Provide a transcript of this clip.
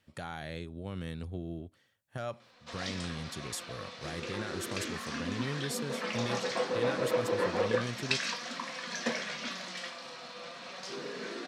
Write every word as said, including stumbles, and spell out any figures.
guy, woman who helped bring me into this world, right? They're not responsible for bringing you in this. They're not responsible for bringing you into this.